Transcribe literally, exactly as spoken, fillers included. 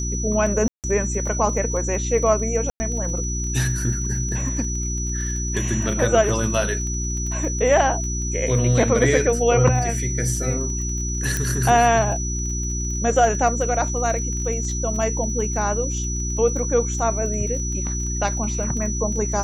tipo, um ano de antecedência para qualquer coisa. Chega ao dia e eu já nem me lembro. Eu tenho marcado o calendário. Yeah. Que, Por um que é para ver se aquilo me lembra. Notificação. Uh, mas olha, estamos agora a falar aqui de países que estão meio complicados. Outro que eu gostava de ir e que está constantemente complicado